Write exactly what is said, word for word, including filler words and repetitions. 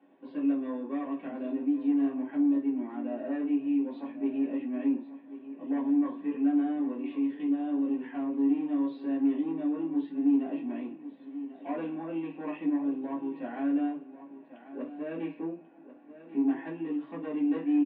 وسلم وبارك على نبينا محمد وعلى آله وصحبه أجمعين. اللهم اغفر لنا ولشيخنا وللحاضرين والسامعين والمسلمين أجمعين. قال المؤلف رحمه الله تعالى: والثالث في محل الخبر الذي